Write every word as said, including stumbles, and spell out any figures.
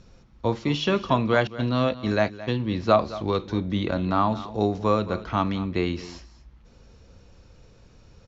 Official congressional election results were to be announced over the coming days.